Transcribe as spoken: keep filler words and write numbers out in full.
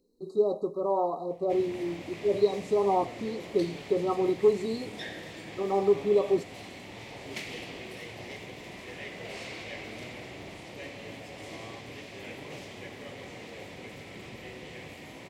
vecchietto, però per, i, per gli anzianotti, che chiamiamoli così, non hanno più la possibilità.